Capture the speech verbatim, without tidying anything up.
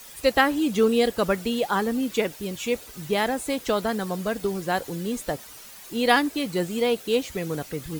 इफ्तिताही junior kabaddi आलमी championship ग्यारह से चौदह नवंबर दो हज़ार उन्नीस तक ईरान के जजीरा केश में मुनक़िद हुई।